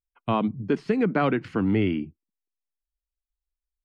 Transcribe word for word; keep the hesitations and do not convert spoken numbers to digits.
Um, the thing about it for me